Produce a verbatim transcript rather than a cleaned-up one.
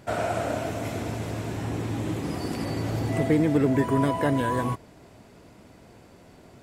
Tapi ini belum digunakan ya, yang